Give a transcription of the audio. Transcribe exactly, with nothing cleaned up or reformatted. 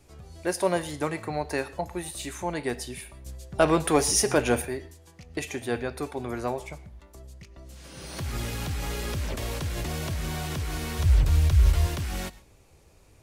Laisse ton avis dans les commentaires en positif ou en négatif. Abonne-toi si c'est pas déjà fait. Et je te dis à bientôt pour de nouvelles aventures.